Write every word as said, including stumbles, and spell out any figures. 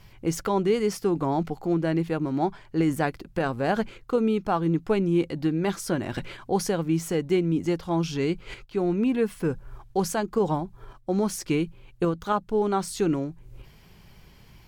et scander des slogans pour condamner fermement les actes pervers commis par une poignée de mercenaires au service d'ennemis étrangers qui ont mis le feu au Saint-Coran, aux mosquées et aux drapeaux nationaux